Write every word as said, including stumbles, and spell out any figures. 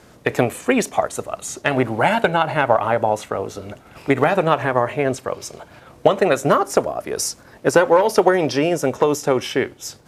It can freeze parts of us, and we'd rather not have our eyeballs frozen. We'd rather not have our hands frozen. One thing that's not so obvious is that we're also wearing jeans and closed-toed shoes.